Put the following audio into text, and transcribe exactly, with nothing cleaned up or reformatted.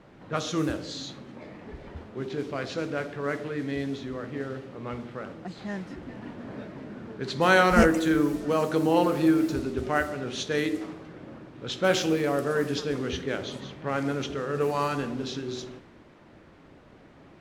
Dasunes, which, if I said that correctly, means you are here among friends. I can't. It's my honor to welcome all of you to the Department of State, especially our very distinguished guests, Prime Minister Erdogan and Missus